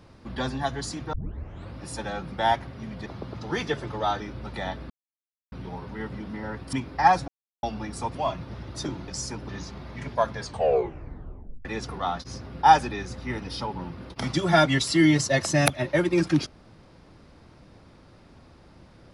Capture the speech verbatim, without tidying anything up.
who doesn't have their seatbelt. Instead of back, you did three different karate. Look at your rear view mirror. I mean, as only, so one, two, as simple as you can park this car. It is garage, as it is here in the showroom. You do have your Sirius X M, and everything is controlled.